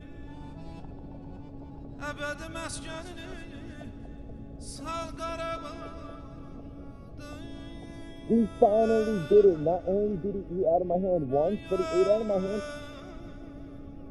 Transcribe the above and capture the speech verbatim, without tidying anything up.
Əbədi məskənini sal Qarabağda. We finally did it. Not only did he eat out of my hand once, but he ate out of my hand